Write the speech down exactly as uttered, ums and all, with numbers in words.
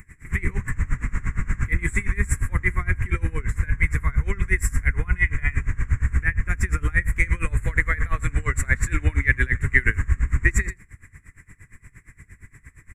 three ohm. Can you see this? forty-five kilovolts. That means if I hold this at one end and that touches a live cable of forty-five thousand volts, I still won't get electrocuted. This is